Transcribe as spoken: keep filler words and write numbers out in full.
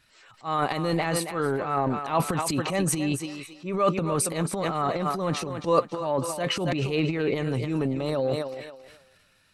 Uh, and then as for um, Alfred C. Kinsey, he wrote the most influ uh, influential book called Sexual Behavior in the Human Male.